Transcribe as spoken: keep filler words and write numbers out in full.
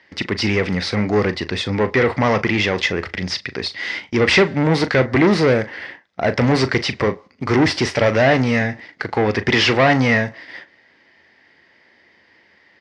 типа деревни в своем городе. То есть он, во-первых, мало переезжал человек, в принципе. То есть... И вообще музыка блюза – это музыка типа грусти, страдания, какого-то переживания.